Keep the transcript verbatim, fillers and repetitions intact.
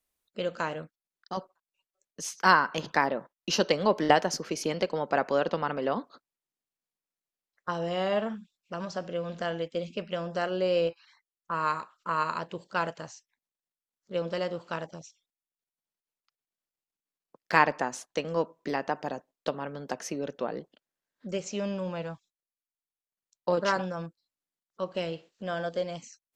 pero caro. O- s- ah, es caro. ¿Y yo tengo plata suficiente como para poder tomármelo? A ver, vamos a preguntarle, tenés que preguntarle a, a, a tus cartas, preguntarle a tus cartas. Cartas, tengo plata para tomarme un taxi virtual. Decí un número, Ocho. random. Ok, no, no tenés.